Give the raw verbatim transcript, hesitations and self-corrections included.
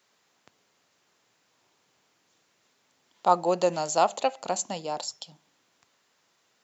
погода на завтра в красноярске